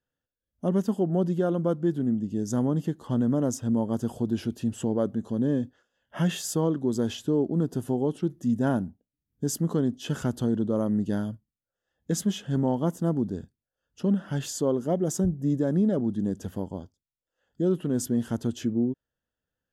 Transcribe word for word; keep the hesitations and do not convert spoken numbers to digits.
البته خب ما دیگه الان باید بدونیم دیگه زمانی که کانمن از حماقت خودش و تیم صحبت میکنه هشت سال گذشته و اون اتفاقات رو دیدن. حس میکنید چه خطایی رو دارم میگم؟ اسمش حماقت نبوده، چون هشت سال قبل اصلا دیدنی نبود این اتفاقات. یادتون اسم این خطا چی بود؟